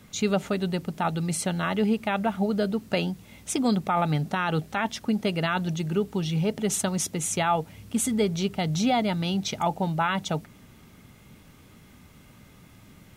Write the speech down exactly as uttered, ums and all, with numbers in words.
A iniciativa foi do deputado missionário Ricardo Arruda, do P E M. Segundo o parlamentar, o tático integrado de grupos de repressão especial que se dedica diariamente ao combate ao